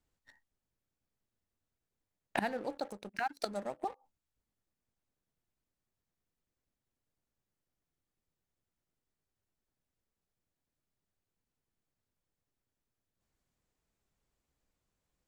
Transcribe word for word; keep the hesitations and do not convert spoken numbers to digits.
هل القطة كنت بتعرف تدربها؟